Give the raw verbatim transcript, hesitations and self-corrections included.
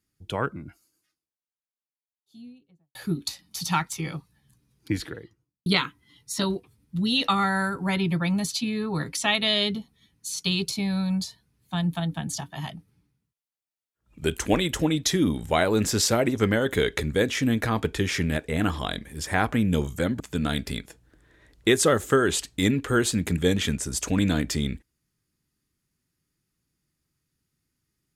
Darton. He is a hoot to talk to. He's great. Yeah. So we are ready to bring this to you. We're excited. Stay tuned. Fun, fun, fun stuff ahead. The twenty twenty-two Violin Society of America Convention and Competition at Anaheim is happening November the nineteenth. It's our first in-person convention since twenty nineteen.